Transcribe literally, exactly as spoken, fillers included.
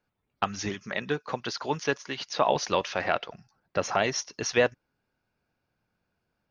Am Silbenende kommt es grundsätzlich zur Auslautverhärtung, das heißt, es werden